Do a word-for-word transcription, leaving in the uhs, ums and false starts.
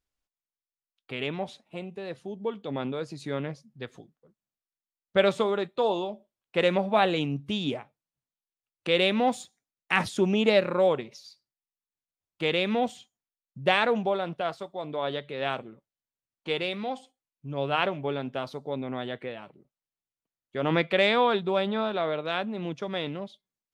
Queremos gente de fútbol tomando decisiones de fútbol. Pero sobre todo, queremos valentía. Queremos asumir errores. Queremos dar un volantazo cuando haya que darlo. Queremos no dar un volantazo cuando no haya que darlo. Yo no me creo el dueño de la verdad, ni mucho menos,